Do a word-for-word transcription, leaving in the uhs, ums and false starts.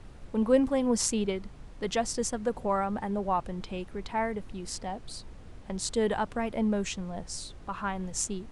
When Gwynplaine was seated, the Justice of the Quorum and the Wapentake retired a few steps, and stood upright and motionless behind the seat.